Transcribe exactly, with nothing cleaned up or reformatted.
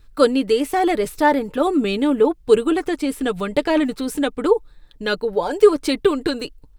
కొన్ని దేశాల రెస్టారెంట్ల్లో మెనూలో పురుగులతో చేసిన వంటకాలను చూసినప్పుడు నాకు వాంతి వచ్చేట్టు ఉంటుంది.